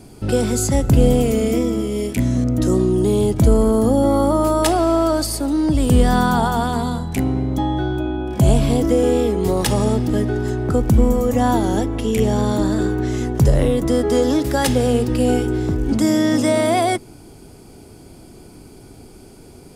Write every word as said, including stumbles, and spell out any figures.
कह सके तुमने तो सुन लिया, अहदे मोहब्बत को पूरा किया, दर्द दिल का लेके दिल दे